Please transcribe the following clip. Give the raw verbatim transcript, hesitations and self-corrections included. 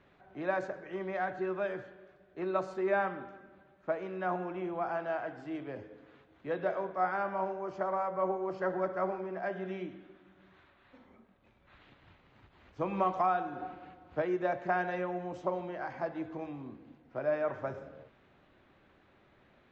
إلى سبعمائة ضعف إلا الصيام فإنه لي وأنا أجزي به، يدع طعامه وشرابه وشهوته من أجلي. ثم قال: فإذا كان يوم صوم أحدكم فلا يرفث